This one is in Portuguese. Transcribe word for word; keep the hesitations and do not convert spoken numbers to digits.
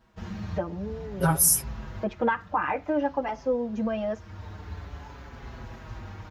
Então, Nossa. então, tipo, na quarta eu já começo de manhã.